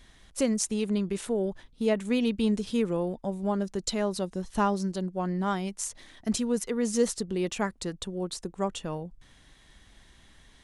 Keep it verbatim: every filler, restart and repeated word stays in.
Since the evening before, he had really been the hero of one of the tales of the Thousand and One Nights, and he was irresistibly attracted towards the grotto.